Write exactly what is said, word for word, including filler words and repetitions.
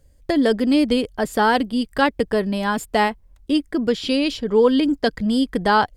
लग्गने दे असार गी घट्ट करने आस्तै इक बशेश रोलिंग तकनीक दा